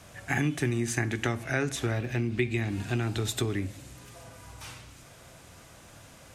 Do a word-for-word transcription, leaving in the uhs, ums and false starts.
Anthony sent it off elsewhere and began another story.